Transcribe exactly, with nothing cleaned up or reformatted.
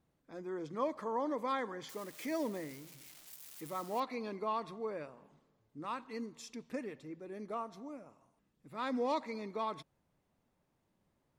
And there is no coronavirus going to kill me if I'm walking in God's will. Not in stupidity, but in God's will. If I'm walking in God's